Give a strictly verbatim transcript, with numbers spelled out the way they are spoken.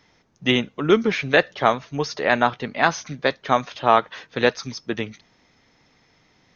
Den olympischen Wettkampf musste er nach dem ersten Wettkampftag verletzungsbedingt.